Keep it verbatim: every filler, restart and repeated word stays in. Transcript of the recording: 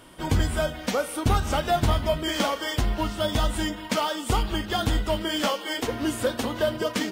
Well, so much of them are gonna be of it. Push me and sing, rise up, me can it come me of it. Me say to them, you think